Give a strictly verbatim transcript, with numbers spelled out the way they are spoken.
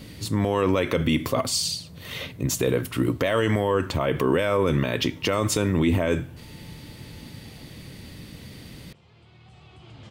is more like a B plus. Instead of Drew Barrymore, Ty Burrell, and Magic Johnson, we had